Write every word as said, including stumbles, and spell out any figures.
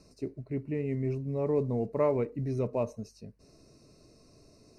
укреплению международного права и безопасности.